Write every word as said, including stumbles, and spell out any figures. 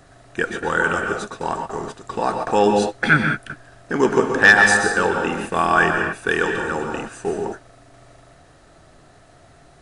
gets wired up as clock goes to clock pulse. Then we'll put pass to L D five and fail to L D four.